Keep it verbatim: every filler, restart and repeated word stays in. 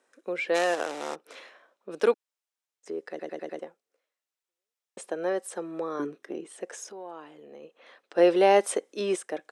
уже э, в другом становится манкой, сексуальной, появляется искорка.